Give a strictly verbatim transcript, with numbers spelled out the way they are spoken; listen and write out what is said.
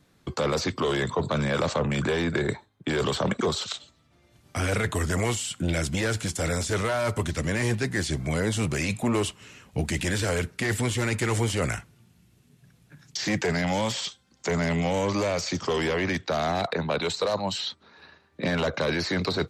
disfrutar la ciclovía en compañía de la familia y de, y de los amigos. A ver, recordemos las vías que estarán cerradas, porque también hay gente que se mueve en sus vehículos o que quiere saber qué funciona y qué no funciona. Sí, tenemos, tenemos la ciclovía habilitada en varios tramos. En la calle ciento setenta